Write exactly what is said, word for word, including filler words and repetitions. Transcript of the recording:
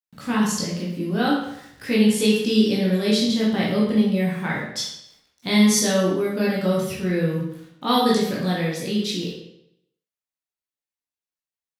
acrostic, if you will, creating safety in a relationship by opening your heart. And so we're going to go through all the different letters, H E